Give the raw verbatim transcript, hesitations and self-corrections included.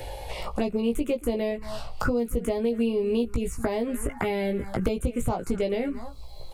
We're like, we need to get dinner. Coincidentally, we meet these friends and they take us out to dinner.